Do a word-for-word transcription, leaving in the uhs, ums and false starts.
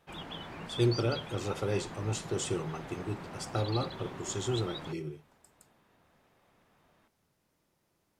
Sempre que es refereix a una situació mantingut estable per processos en equilibri.